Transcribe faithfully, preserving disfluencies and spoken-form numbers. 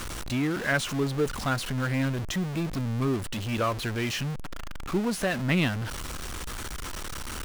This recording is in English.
Dear, asked Elizabeth, clasping her hand, and too deeply moved to heed observation. Who was that man?